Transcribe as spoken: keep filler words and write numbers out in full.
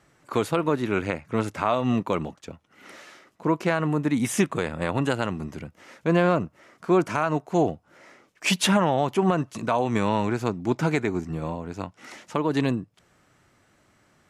그걸 설거지를 해. 그러면서 다음 걸 먹죠. 그렇게 하는 분들이 있을 거예요. 예, 혼자 사는 분들은. 왜냐면 그걸 다 놓고 귀찮어. 좀만 나오면. 그래서 못하게 되거든요. 그래서 설거지는